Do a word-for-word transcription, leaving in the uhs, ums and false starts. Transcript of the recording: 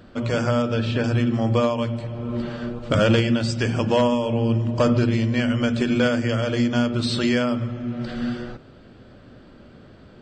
كهذا الشهر المبارك فعلينا استحضار قدر نعمة الله علينا بالصيام